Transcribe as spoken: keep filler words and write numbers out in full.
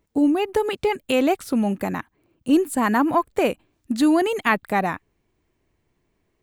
ᱩᱢᱮᱨ ᱫᱚ ᱢᱤᱫᱴᱟᱝ ᱮᱞᱮᱠ ᱥᱩᱢᱩᱝ ᱠᱟᱱᱟ ᱾ ᱤᱧ ᱥᱟᱱᱟᱢ ᱚᱠᱛᱮ ᱡᱩᱣᱟᱹᱱᱤᱧ ᱟᱴᱠᱟᱨᱟ ᱾